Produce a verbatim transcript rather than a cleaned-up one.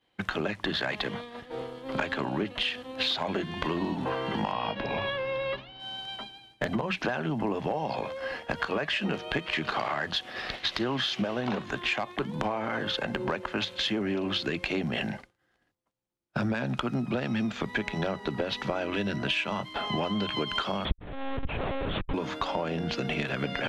A collector's item, like a rich, solid blue marble. And most valuable of all, a collection of picture cards still smelling of the chocolate bars and breakfast cereals they came in. A man couldn't blame him for picking out the best violin in the shop, one that would cost more of coins than he had ever dreamt.